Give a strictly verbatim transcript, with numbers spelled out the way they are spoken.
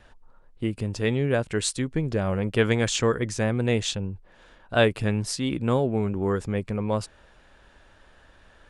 he continued after stooping down and giving a short examination. I can see no wound worth making a muss.